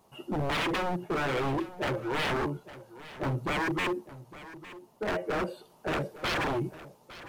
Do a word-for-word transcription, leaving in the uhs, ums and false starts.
Megan Frey as Rose and David Theckus as Eddie.